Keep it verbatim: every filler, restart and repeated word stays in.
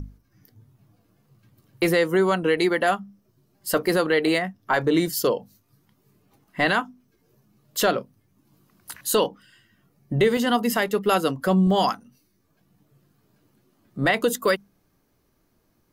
Is everyone ready बेटा? सबके सब रेडी हैं? आई बिलीव सो, है ना? चलो, सो division of the cytoplasm, come on. मैं कुछ क्वेश्चन